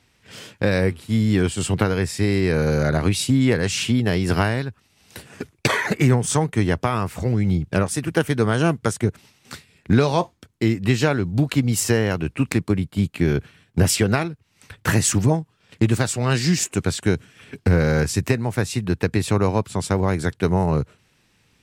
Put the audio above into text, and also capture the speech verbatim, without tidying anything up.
euh, qui euh, se sont adressés euh, à la Russie, à la Chine, à Israël. Et on sent qu'il n'y a pas un front uni. Alors c'est tout à fait dommageable parce que l'Europe est déjà le bouc émissaire de toutes les politiques euh, nationales, très souvent, et de façon injuste, parce que euh, c'est tellement facile de taper sur l'Europe sans savoir exactement euh,